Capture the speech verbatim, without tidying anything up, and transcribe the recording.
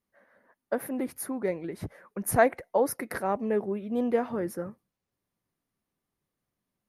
Öffentlich zugänglich und zeigt ausgegrabene Ruinen der Häuser.